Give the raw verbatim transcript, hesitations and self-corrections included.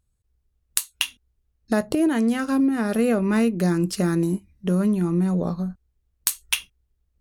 Latin anyaka me aryo ma i gang cani dong onyome woko.